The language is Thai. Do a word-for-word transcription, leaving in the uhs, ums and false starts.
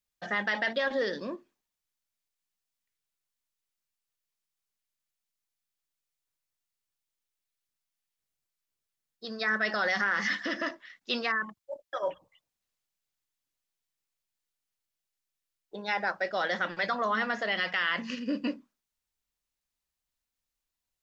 แฟนไปแป๊บเดียวถึงกินยาไปก่อนเลยค่ะกินยาปุ๊บจบกินยาดับไปก่อนเลยค่ะไม่ต้องรอให้มาแสดงอาการ